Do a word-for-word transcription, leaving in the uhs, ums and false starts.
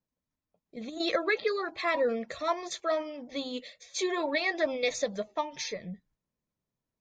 The irregular pattern comes from the pseudo-randomness of the function.